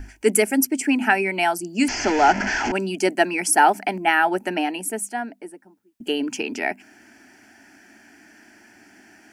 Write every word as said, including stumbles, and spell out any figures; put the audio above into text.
The difference between how your nails used to look when you did them yourself and now with the Mani system is a complete game changer.